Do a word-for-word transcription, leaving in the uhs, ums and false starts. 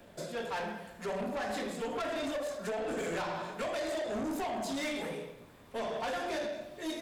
就谈融贯性，融贯性说融合啊，融合是说无缝接轨哦，好像跟一